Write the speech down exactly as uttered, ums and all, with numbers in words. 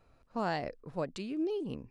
Why, what do you mean?